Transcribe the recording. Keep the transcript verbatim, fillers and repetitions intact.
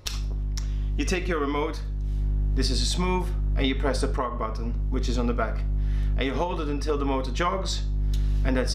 You take your remote, this is a smooth, and you press the prog button, which is on the back. And you hold it until the motor jogs, and that's